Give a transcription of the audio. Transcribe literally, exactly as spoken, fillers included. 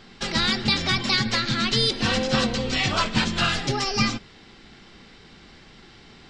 Canta, canta, pajarito. Tú mejor cantar. Vuela.